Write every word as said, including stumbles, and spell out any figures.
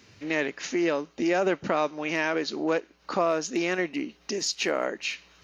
magnetic field. The other problem we have is what caused the energy discharge.